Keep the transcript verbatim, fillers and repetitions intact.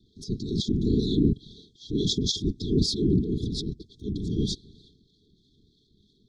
קצת איזשהו גרעין שיש לה שליטה מסוימת באופן זאת. הדבר הזה.